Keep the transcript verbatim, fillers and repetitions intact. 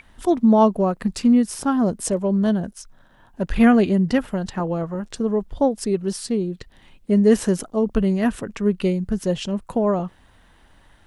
Baffled Magua continued silent several minutes, apparently indifferent, however, to the repulse he had received in this his opening effort to regain possession of Cora.